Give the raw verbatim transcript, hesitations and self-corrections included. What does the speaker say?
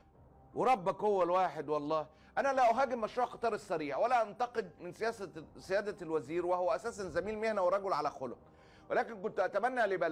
وربك هو الواحد. والله أنا لا أهاجم مشروع قطار السريع ولا أنتقد من سياسة سيادة الوزير، وهو أساسا زميل مهنة ورجل على خلق، ولكن كنت أتمنى لبلد